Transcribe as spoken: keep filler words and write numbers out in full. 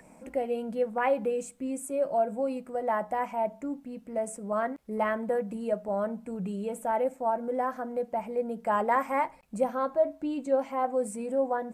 करेंगे y dash p से और वो इक्वल आता है to P plus one lambda D upon two D. ये सारे फॉर्मूला हमने पहले निकाला है, जहाँ पर p जो है वो जीरो वन